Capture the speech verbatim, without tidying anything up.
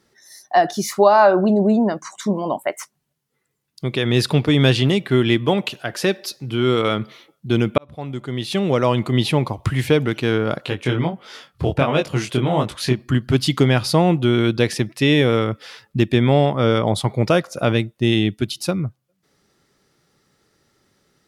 euh, qui soit win-win pour tout le monde en fait. Ok, mais est-ce qu'on peut imaginer que les banques acceptent de, euh, de ne pas prendre de commission ou alors une commission encore plus faible qu'actuellement pour permettre justement à tous ces plus petits commerçants de, d'accepter euh, des paiements euh, en sans contact avec des petites sommes ?